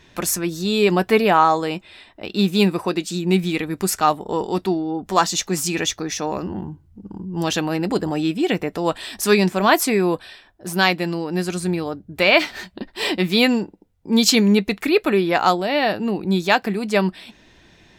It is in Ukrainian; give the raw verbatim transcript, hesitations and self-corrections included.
про свої матеріали, і він, виходить, їй не вірив і пускав оту плашечку з зірочкою, що, ну, може, ми не будемо їй вірити, то свою інформацію, знайдену незрозуміло де, він нічим не підкріплює, але, ну, ніяк людям